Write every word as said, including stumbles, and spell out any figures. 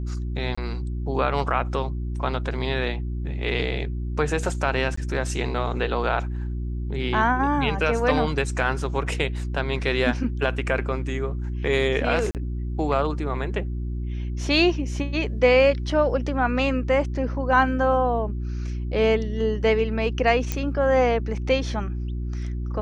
em, jugar un rato cuando termine de, de, pues estas tareas que estoy haciendo del hogar y Ah, qué mientras tomo un bueno. descanso porque también quería platicar contigo. Eh, Sí, ¿has jugado últimamente? sí, sí. De hecho, últimamente estoy jugando el Devil May Cry cinco de PlayStation.